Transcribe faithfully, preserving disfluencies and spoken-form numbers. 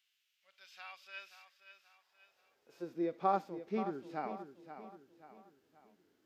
What this house is? This is the Apostle Peter's house.